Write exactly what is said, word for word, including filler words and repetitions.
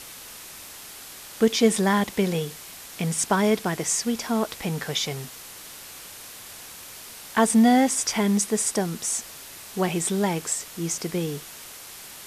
Butcher's Lad Billy, inspired by the Sweetheart pincushion. As nurse tends the stumps where his legs used to be.